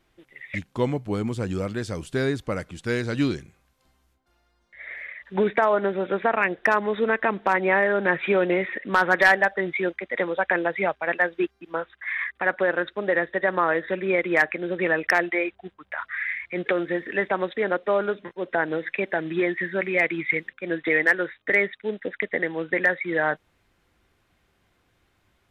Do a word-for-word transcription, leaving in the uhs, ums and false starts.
¿Y cómo podemos ayudarles a ustedes para que ustedes ayuden? Gustavo, nosotros arrancamos una campaña de donaciones, más allá de la atención que tenemos acá en la ciudad para las víctimas, para poder responder a este llamado de solidaridad que nos hacía el alcalde de Cúcuta. Entonces, le estamos pidiendo a todos los bogotanos que también se solidaricen, que nos lleven a los tres puntos que tenemos de la ciudad